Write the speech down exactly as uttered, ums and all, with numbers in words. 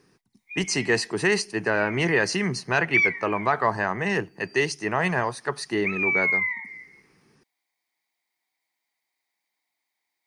Pitsikeskuse eestvedaja Mirje Sims märgib, et tal on väga hea meel, et Eesti naine oskab skeemi lugeda.